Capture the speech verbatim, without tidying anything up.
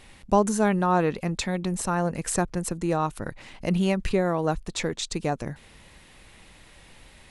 Baldassare nodded and turned in silent acceptance of the offer, and he and Piero left the church together.